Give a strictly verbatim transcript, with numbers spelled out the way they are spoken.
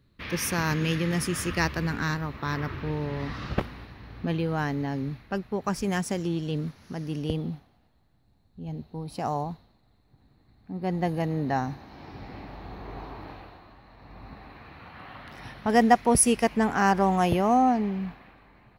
ito sa medyo nasisikatan ng araw para po maliwanag. Pag po kasi nasa lilim, madilim. Yan po siya, oh. Ang ganda-ganda. Maganda po sikat ng araw ngayon.